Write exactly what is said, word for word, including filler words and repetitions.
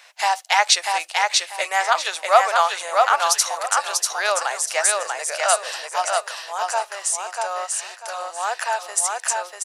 half action half figure. Action figure. And as I'm just rubbing on him, I'm just talking to him real nice, real nice. I was like, como a cafecito, como a cafecito.